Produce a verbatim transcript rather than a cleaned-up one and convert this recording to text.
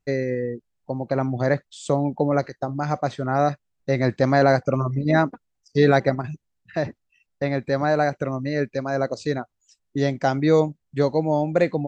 eh, como que las mujeres son como las que están más apasionadas en el tema de la gastronomía, y la que más en el tema de la gastronomía y el tema de la cocina. Y en cambio, yo como hombre,